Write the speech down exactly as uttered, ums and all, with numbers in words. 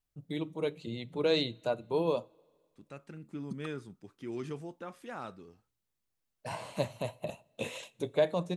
Tranquilo por aqui. E por aí, tá de boa? Tu tá tranquilo mesmo? Porque hoje eu voltei afiado. Tu quer continuar?